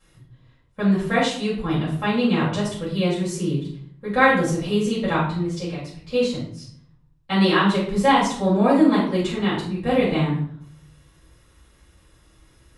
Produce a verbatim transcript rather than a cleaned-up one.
From the fresh viewpoint of finding out just what he has received, regardless of hazy but optimistic expectations. And the object possessed will more than likely turn out to be better than